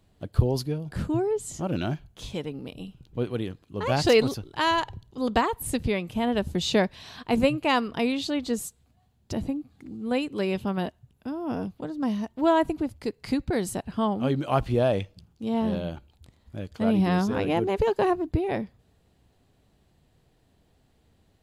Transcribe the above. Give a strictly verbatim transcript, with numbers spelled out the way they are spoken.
A Coors girl? Coors? I don't know. Kidding me. What, what do you... Labatt's? Actually, uh, Labatt's if you're in Canada for sure. I think um, I usually just... I think lately if I'm at... Oh, what is my... Ha- well, I think we've got Cooper's at home. Oh, you mean I P A? Yeah. Yeah. Anyhow, I, yeah, maybe I'll go have a beer.